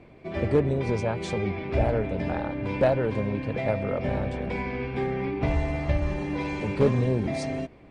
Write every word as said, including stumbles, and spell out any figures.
The good news is actually better than that, better than we could ever imagine. The good news